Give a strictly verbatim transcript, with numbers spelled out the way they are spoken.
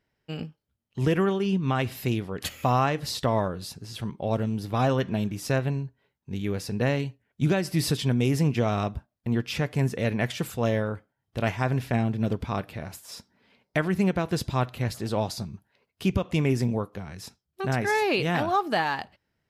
Mm. Literally my favorite. Five stars. This is from Autumn's Violet ninety-seven in the U S A. You guys do such an amazing job, and your check-ins add an extra flair that I haven't found in other podcasts. Everything about this podcast is awesome. Keep up the amazing work, guys. That's nice. Great. Yeah. I love that.